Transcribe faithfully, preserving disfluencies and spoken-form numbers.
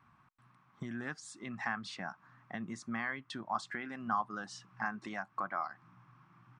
He lives in Hampshire and is married to Australian novelist Anthea Goddard.